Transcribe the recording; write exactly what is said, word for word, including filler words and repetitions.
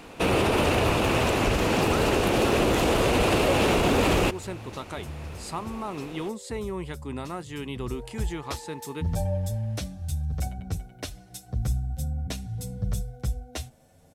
セント高いさんまんよんせんよんひゃくななじゅうにドルきゅうじゅうはちセントで